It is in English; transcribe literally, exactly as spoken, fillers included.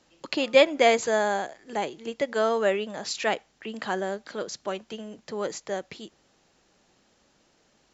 Okay, then there's a like little girl wearing a stripe green color clothes pointing towards the pit.